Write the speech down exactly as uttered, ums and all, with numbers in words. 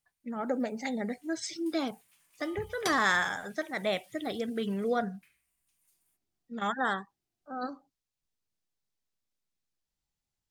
Nó được mệnh danh là đất nước xinh đẹp, đất nước rất là rất là đẹp, rất là yên bình luôn. Nó là ờ,